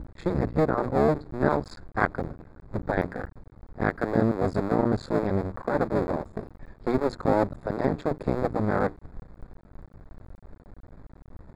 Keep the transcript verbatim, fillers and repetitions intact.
She had hit on old Nels Ackerman, the banker. Ackerman was enormously and incredibly wealthy. He was called the financial king of America.